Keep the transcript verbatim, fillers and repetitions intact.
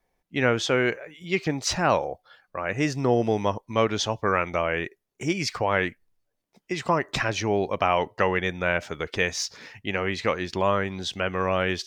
You know, so you can tell, right? His normal mo- modus operandi, he's quite he's quite casual about going in there for the kiss. You know, he's got his lines memorized.